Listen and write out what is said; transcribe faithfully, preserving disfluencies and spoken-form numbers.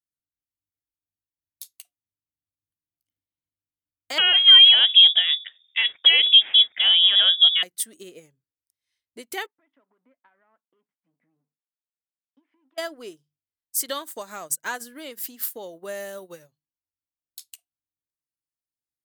By two a m the temperature go dey around eight degree. If you get way, sidon for house as rain fit fall well well.